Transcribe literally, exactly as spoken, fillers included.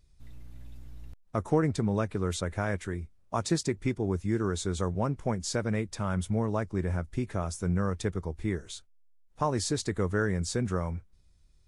According to molecular psychiatry, autistic people with uteruses are one point seven eight times more likely to have P C O S than neurotypical peers. Polycystic ovarian syndrome.